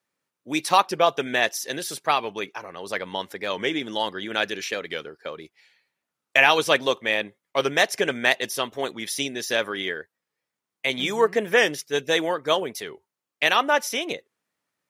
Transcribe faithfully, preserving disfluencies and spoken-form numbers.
we talked about the Mets, and this was probably, I don't know, it was like a month ago, maybe even longer. You and I did a show together, Cody. And I was like, look, man, are the Mets going to Met at some point? We've seen this every year. And you mm-hmm. were convinced that they weren't going to. And I'm not seeing it.